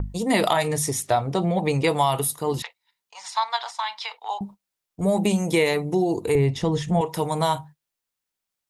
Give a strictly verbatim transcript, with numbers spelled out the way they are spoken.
Yine aynı sistemde mobbinge maruz kalacak. İnsanlara sanki o mobbinge, bu e, çalışma ortamına